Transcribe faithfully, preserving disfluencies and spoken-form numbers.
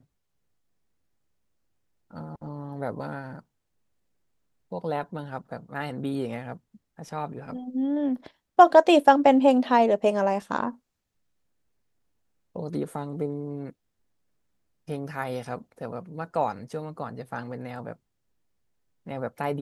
เออแบบว่าพวกแรปมั้งครับแบบ อาร์ แอนด์ บี อนด์บีอย่างเงี้ยครับถ้าชอบอยู่คอืรับมปกติฟังเป็นเพลงไทยหรือเพลงอะไรคะปกติฟังเป็นเพลงไทยครับแต่แบบเมื่อก่อนช่วงเมื่อก่อนจะฟังเป็นแนวแบบแนวแบบใต้